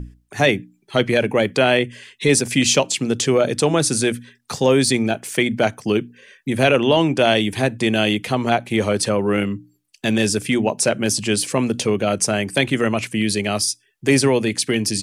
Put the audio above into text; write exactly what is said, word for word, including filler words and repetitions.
hey, hope you had a great day. Here's a few shots from the tour. It's almost as if closing that feedback loop. You've had a long day, you've had dinner, you come back to your hotel room, and there's a few WhatsApp messages from the tour guide saying, thank you very much for using us. These are all the experiences